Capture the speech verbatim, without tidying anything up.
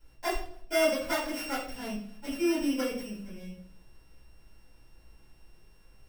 Oh, there's the practice stop time, and he will be waiting for me.